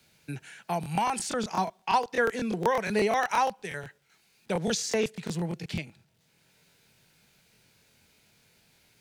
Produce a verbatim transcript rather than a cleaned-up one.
uh, monsters are out there in the world, and they are out there, that we're safe because we're with the King.